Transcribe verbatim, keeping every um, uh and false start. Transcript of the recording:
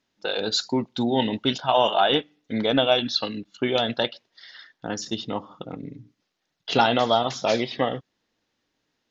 äh, Skulpturen und Bildhauerei im Generellen schon früher entdeckt, als ich noch ähm, kleiner war, sage ich mal.